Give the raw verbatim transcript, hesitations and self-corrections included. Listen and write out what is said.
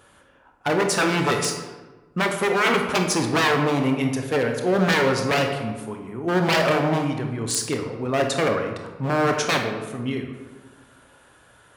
I will tell you this, not for all of Prince's well-meaning interference, or Mora's liking for you, or my own need of your skill, will I tolerate more trouble from you.